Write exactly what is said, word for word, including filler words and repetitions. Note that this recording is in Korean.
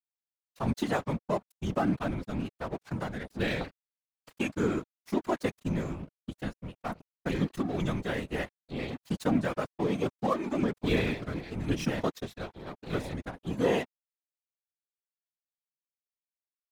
정치자금법 위반 가능성이 있다고 판단을 했어요. 네. 특히 그 슈퍼챗 기능 있지 않습니까? 그러니까 유튜브 운영자에게 예. 시청자가 소에게 후원금을 보내는 예. 그런 기능인데 슈퍼챗이라고요. 그렇습니다. 이게